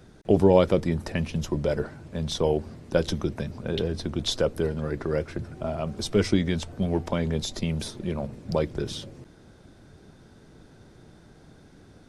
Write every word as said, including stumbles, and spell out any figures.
Overall, I thought the intentions were better, and so that's a good thing. It's a good step there in the right direction, um, especially against when we're playing against teams, you know, like this.